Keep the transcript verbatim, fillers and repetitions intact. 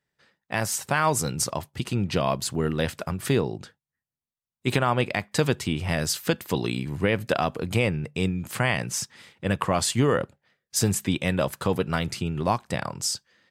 as thousands of picking jobs were left unfilled. Economic activity has fitfully revved up again in France and across Europe since the end of COVID nineteen lockdowns,